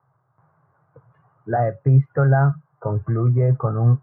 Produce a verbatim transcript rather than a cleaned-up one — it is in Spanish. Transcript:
La epístola concluye con un